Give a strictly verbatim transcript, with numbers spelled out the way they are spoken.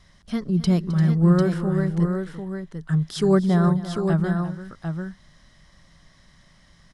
Can't you take my word for it that I'm cured now, forever, forever?